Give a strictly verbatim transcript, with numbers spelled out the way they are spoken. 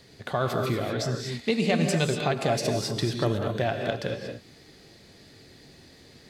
the car for a few hours. And maybe having some other podcast to listen to is probably not bad, but uh,